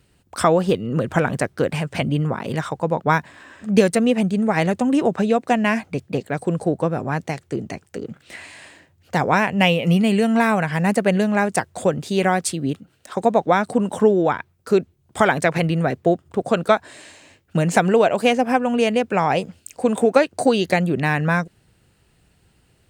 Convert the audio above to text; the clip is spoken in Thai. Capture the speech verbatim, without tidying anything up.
เขาเห็นเหมือนพอหลังจากเกิดแผ่นดินไหวแล้วเขาก็บอกว่าเดี๋ยวจะมีแผ่นดินไหวแล้วต้องรีบอพยพกันนะเด็กๆแล้วคุณครูก็แบบว่าแตกตื่นแตกตื่นแต่ว่าในอันนี้ในเรื่องเล่านะคะน่าจะเป็นเรื่องเล่าจากคนที่รอดชีวิตเขาก็บอกว่าคุณครูอ่ะคือพอหลังจากแผ่นดินไหวปุ๊บทุกคนก็เหมือนสำรวจโอเคสภาพโรงเรียนเรียบร้อยคุณครูก็คุยกันอยู่นานมาก